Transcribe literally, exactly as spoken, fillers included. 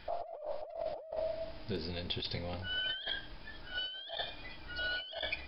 This is an interesting one.